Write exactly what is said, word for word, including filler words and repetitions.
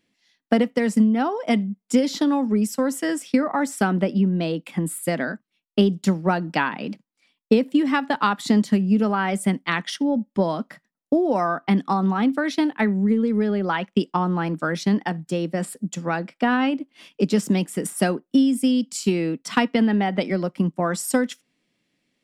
But if there's no additional resources, here are some that you may consider. A drug guide. If you have the option to utilize an actual book or an online version, I really, really like the online version of Davis Drug Guide. It just makes it so easy to type in the med that you're looking for, search